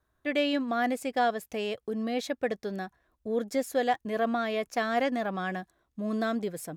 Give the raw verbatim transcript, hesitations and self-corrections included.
രുടെയും മാനസികാവസ്ഥയെ ഉന്മേഷപ്പെടുത്തുന്ന ഊർജ്ജസ്വല നിറമായ ചാരനിറമാണ് മൂന്നാം ദിവസം.